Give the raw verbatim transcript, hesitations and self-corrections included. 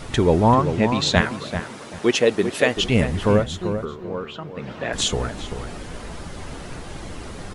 to a long, to a heavy long, sound, sound, which had been which fetched had been in for a scooper or something of that sort.